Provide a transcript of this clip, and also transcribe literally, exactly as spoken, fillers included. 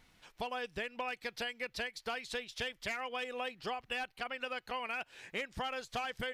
Followed then by Katanga Tex, Dacey's Chief, Taraway lead dropped out, coming to the corner. In front is Typhoon.